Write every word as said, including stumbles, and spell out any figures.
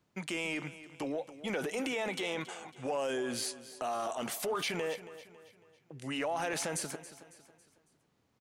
game, the you know, the Indiana game was uh, unfortunate. We all had a sense of